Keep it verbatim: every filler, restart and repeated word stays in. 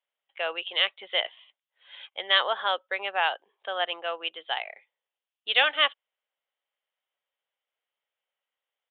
go, we can act as if, and that will help bring about the letting go we desire. You don't have